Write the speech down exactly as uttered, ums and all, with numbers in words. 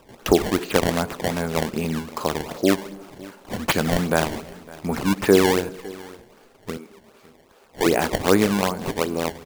تولید کرامت کنه و این کار خوب همچنان در محیط بیعت‌های ما والا